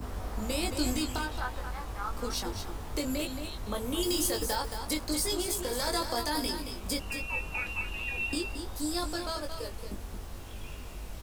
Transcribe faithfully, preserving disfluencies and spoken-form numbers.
मैं तुंदी भाशा खुश हाँ ते मैं मन्नी नहीं सकता जे तुसें इस गल्ला दा पता नहीं जे कियां प्रभावित करदे